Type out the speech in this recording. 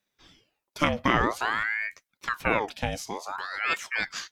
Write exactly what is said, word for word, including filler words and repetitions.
ten thousand confirmed cases of the F X.